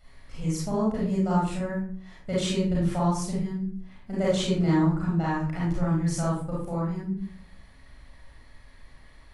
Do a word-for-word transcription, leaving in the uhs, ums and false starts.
His fault that he loved her, that she had been false to him, and that she had now come back and thrown herself before him?